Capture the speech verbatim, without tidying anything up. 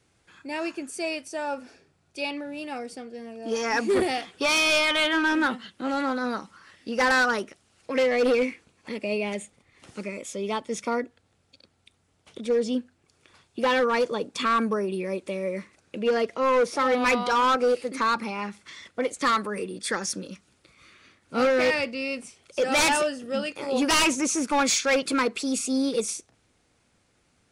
Now we can say it's of Dan Marino or something like that. Yeah, yeah, yeah, yeah, no, no, no, no, no, no, no, no. You gotta, like, put it right here. Okay, guys. Okay, so you got this card, jersey. You gotta write, like, Tom Brady right there. It'd be like, oh, sorry, Aww. my dog ate the top half, but it's Tom Brady, trust me. All okay, right. dudes. So that was really cool. You guys, this is going straight to my P C. It's